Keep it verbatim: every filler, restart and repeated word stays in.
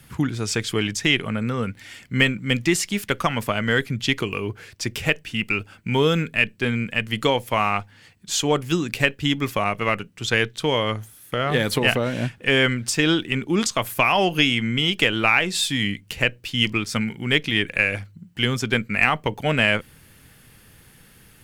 puls og seksualitet under neden. Men, men det skift, der kommer fra American Gigolo til Cat People, måden, at, den, at vi går fra sort-hvid Cat People fra, hvad var det, du sagde, toogfyrre? Ja, toogfyrre, ja. ja. Øhm, til en ultra farverig, mega legesyg Cat People, som unægteligt er blevet til den, den er, på grund af